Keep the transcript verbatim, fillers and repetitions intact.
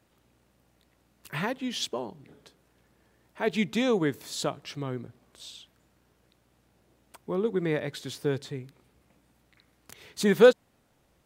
How do you respond? How do you deal with such moments? Well, look with me at Exodus thirteen. See, the first